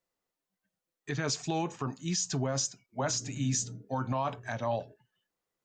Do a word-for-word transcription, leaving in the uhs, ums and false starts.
It has flowed from east to west, west to east, or not at all.